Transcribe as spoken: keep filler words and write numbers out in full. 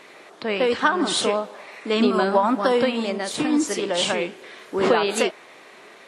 對他們說：你們往對面的村子裏去，會立即